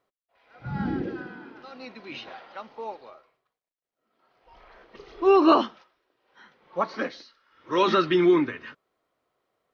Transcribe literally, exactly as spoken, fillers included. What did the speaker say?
No need to be shy. Come forward. Hugo! What's this? Rosa's been wounded.